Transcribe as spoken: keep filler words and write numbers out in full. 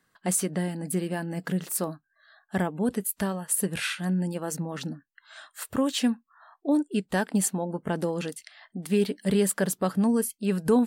оседая на деревянное крыльцо. Работать стало совершенно невозможно. Впрочем, он и так не смог бы продолжить. Дверь резко распахнулась, и в дом